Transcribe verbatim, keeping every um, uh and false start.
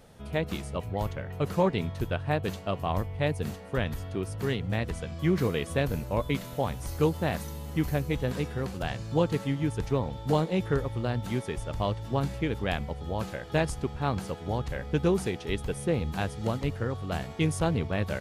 caddies of water, according to the habit of our peasant friends to spray medicine. Usually seven or eight points. Go fast. You can hit an acre of land. What if you use a drone? One acre of land uses about one kilogram of water. That's two pounds of water. The dosage is the same as one acre of land. In sunny weather,